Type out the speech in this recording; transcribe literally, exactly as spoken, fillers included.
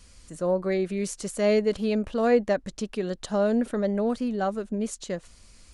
Missus Orgreave used to say that he employed that particular tone from a naughty love of mischief.